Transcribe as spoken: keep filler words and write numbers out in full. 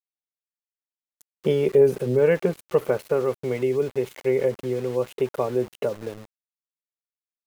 He is Emeritus Professor of Medieval History at University College Dublin.